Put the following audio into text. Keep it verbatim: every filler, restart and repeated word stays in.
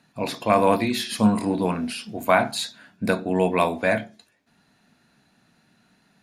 Els cladodis són rodons, ovats, de color blau-verd.